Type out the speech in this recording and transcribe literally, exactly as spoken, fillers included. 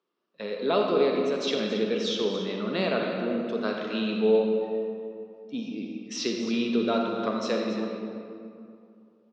Eh, l'autorealizzazione delle persone non era il punto d'arrivo di, seguito da tutta una serie di...